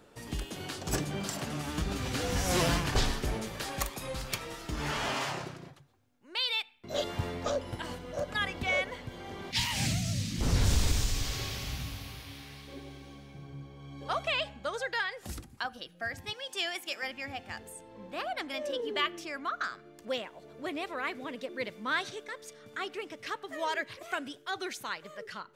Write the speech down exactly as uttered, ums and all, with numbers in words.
Okay, first thing we do is get rid of your hiccups. Then I'm gonna take you back to your mom. Well, whenever I want to get rid of my hiccups, I drink a cup of water from the other side of the cup.